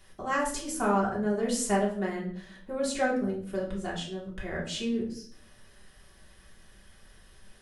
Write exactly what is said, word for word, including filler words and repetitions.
Last, he saw another set of men who were struggling for the possession of a pair of shoes.